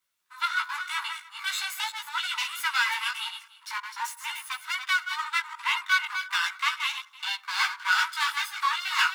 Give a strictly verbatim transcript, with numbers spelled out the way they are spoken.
वह उनके भी नशे से गोली नहीं सवार रही थी। जब उसने सफलतापूर्वक बैंक का रिकॉर्ड काटते हुए एक और ब्रांच ऑफिस खोल लिया।